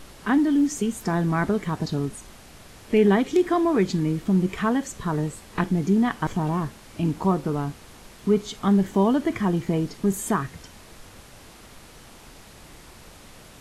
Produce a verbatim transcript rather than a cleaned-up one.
Andalusi-style marble capitals. They likely come originally from the Caliph's palace at Medina al-Farah in Córdoba, which on the fall of the Caliphate was sacked.